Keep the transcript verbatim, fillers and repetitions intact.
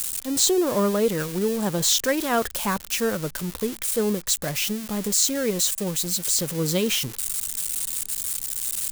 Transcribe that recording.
And sooner or later we will have a straight-out capture of a complete film expression by the serious forces of civilization.